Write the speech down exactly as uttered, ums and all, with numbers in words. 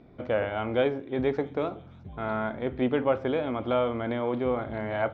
क्या है guys, ये देख सकते हो ये प्रीपेड पार्सल है, मतलब मैंने वो जो ऐप